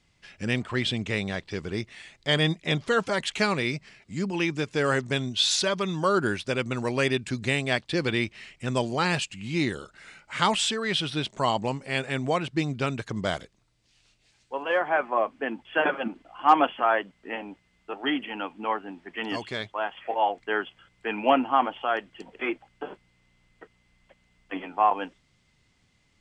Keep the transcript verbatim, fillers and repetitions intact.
an increase in gang activity. And in, in Fairfax County, you believe that there have been seven murders that have been related to gang activity in the last year. How serious is this problem, and, and what is being done to combat it? Well, there have uh, been seven homicides in the region of Northern Virginia okay. since last fall. There's been one homicide to date involving